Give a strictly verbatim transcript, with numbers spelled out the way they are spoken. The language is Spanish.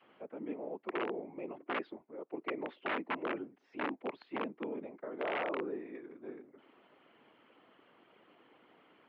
también otro menosprecio, ¿verdad? Porque no soy como el cien por ciento el encargado de, de,